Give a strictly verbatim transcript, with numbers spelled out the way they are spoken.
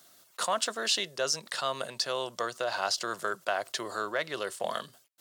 Controversy doesn't come until Bertha has to revert back to her regular form.